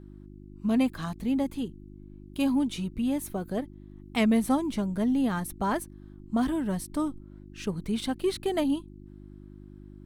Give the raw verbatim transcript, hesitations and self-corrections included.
મને ખાતરી નથી કે હું જી. પી. એસ. વગર એમેઝોન જંગલની આસપાસ મારો રસ્તો શોધી શકીશ કે નહીં.